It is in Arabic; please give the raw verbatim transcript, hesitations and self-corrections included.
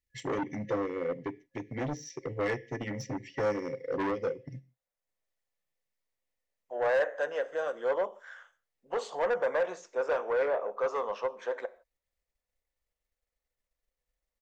سؤال، انت بت... بتمارس هوايات تانية مثلا فيها رياضة او كده؟ هوايات تانية فيها رياضة؟ بص، هو أنا بمارس كذا هواية أو كذا نشاط بشكل